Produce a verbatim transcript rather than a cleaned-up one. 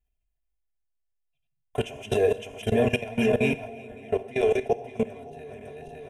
그렇죠. 이제 조명 중에 한 명이 위로 띄어 있고 한 명은 이제